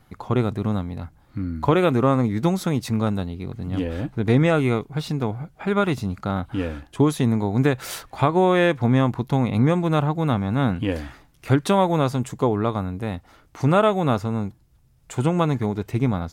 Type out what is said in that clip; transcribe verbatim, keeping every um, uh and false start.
거래가 늘어납니다. 음. 거래가 늘어나는 유동성이 증가한다는 얘기거든요. 예. 그래서 매매하기가 훨씬 더 활발해지니까 예. 좋을 수 있는 거고. 근데 과거에 보면 보통 액면 분할하고 나면은 예. 결정하고 나서는 주가 올라가는데 분할하고 나서는 조정받는 경우도 되게 많았어요.